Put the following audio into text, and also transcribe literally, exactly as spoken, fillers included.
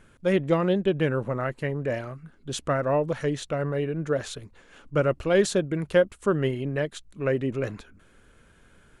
They had gone into dinner when I came down, despite all the haste I made in dressing, but a place had been kept for me next Lady Linton.